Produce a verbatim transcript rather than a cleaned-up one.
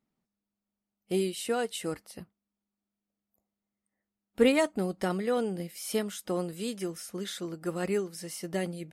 И еще о черте. Приятно утомленный всем, что он видел, слышал и говорил в заседании